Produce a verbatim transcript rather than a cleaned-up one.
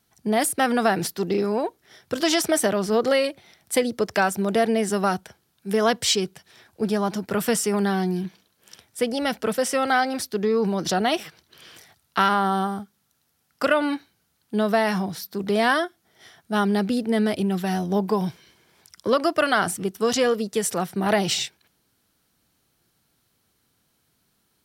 Dnes jsme v novém studiu, protože jsme se rozhodli celý podcast modernizovat, vylepšit, udělat ho profesionální. Sedíme v profesionálním studiu v Modřanech a krom nového studia vám nabídneme i nové logo. Logo pro nás vytvořil Vítězslav Mareš.